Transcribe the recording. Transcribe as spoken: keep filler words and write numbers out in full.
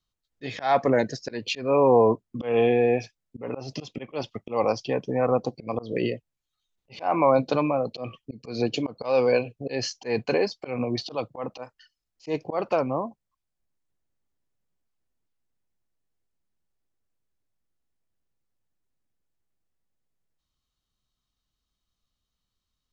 Dije, ah, pues la neta estaría chido ver, ver las otras películas, porque la verdad es que ya tenía rato que no las veía. Dije, ah, me voy a entrar un maratón. Y pues de hecho me acabo de ver este tres, pero no he visto la cuarta. Sí, hay cuarta, ¿no?